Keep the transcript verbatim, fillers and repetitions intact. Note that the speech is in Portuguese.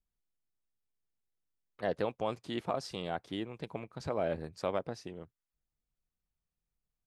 É, tem um ponto que fala assim, aqui não tem como cancelar, a gente só vai pra cima.